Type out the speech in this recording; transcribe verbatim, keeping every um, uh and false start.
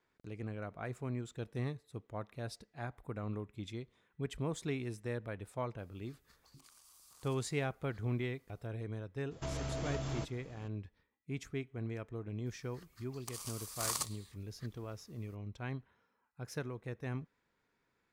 لیکن اگر آپ آئی فون یوز کرتے ہیں تو پوڈ کاسٹ ایپ کو ڈاؤن لوڈ کیجیے وچ mostly is there by default I believe. تو اسی ایپ پر ڈھونڈیے گاتا رہے میرا دل, سبسکرائب کیجیے and H week when we upload a new show you will get notified and you can listen to us in your own time. اکثر لوگ کہتے ہیں ہم